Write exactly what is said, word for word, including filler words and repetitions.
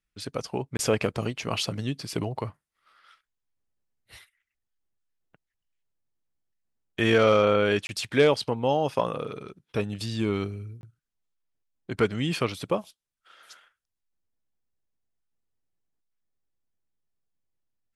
Je sais pas trop, mais c'est vrai qu'à Paris, tu marches cinq minutes et c'est bon, quoi. Et, euh, et tu t'y plais en ce moment? Enfin, euh, t'as une vie euh, épanouie? Enfin, je sais pas.